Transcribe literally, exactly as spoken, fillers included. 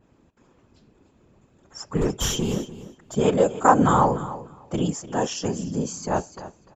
включи телеканал триста шестьдесят